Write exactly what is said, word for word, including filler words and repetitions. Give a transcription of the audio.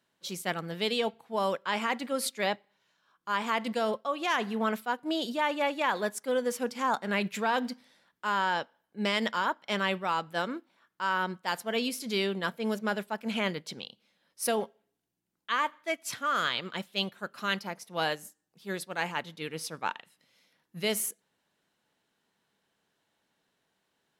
She said on the video, quote, I had to go strip. I had to go, oh yeah, you want to fuck me? Yeah, yeah, yeah. Let's go to this hotel. And I drugged uh, men up and I robbed them. Um, that's what I used to do. Nothing was motherfucking handed to me. So at the time, I think her context was, here's what I had to do to survive. This